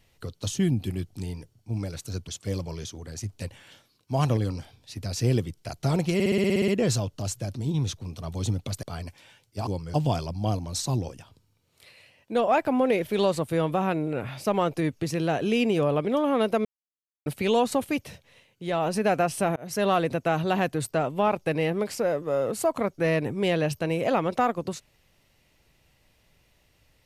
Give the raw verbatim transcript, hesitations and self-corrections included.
jotta syntynyt, niin mun mielestä se tulisi velvollisuuden sitten mahdollinen sitä selvittää. Tai ainakin edesauttaa sitä, että me ihmiskuntana voisimme päästä päin ja availla maailman saloja. No aika moni filosofi on vähän samantyyppisillä linjoilla. Minullahan on tämmöinen filosofit ja sitä tässä selailin tätä lähetystä varten. Esimerkiksi Sokrateen mielestä niin elämän tarkoitus